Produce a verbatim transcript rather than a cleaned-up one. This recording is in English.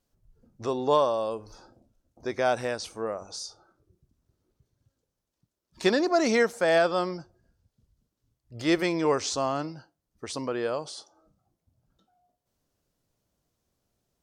the love that God has for us. Can anybody here fathom giving your son for somebody else?